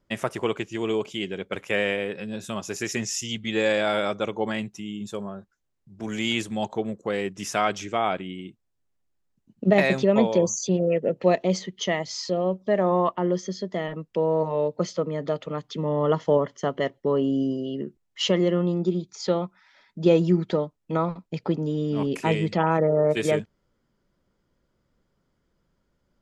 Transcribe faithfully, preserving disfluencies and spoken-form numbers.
E infatti quello che ti volevo chiedere, perché eh, insomma, se sei sensibile a- ad argomenti, insomma, bullismo o comunque disagi vari, Beh, è un effettivamente po'... sì, può- è successo, però allo stesso tempo questo mi ha dato un attimo la forza per poi scegliere un indirizzo di aiuto, no? E quindi Ok, aiutare sì, gli sì. altri